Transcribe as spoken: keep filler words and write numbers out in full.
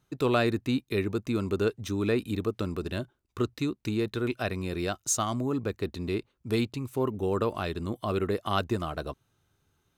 ആയിരത്തി തൊള്ളായിരത്തി എഴുപത്തിയൊമ്പത് ജൂലൈ ഇരുപത്തൊമ്പതിന് പൃഥ്വി തിയേറ്ററിൽ അരങ്ങേറിയ സാമുവൽ ബെക്കറ്റിൻ്റെ വെയ്റ്റിംഗ് ഫോർ ഗോഡോ ആയിരുന്നു അവരുടെ ആദ്യ നാടകം.